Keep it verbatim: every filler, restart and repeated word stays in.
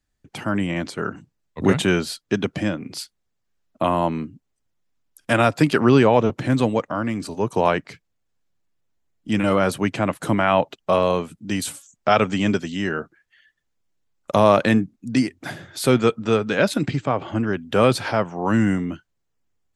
attorney answer, okay. which is it depends. Um, and I think it really all depends on what earnings look like, you know, as we kind of come out of these, out of the end of the year. Uh, and the, so the, the, the S and P five hundred does have room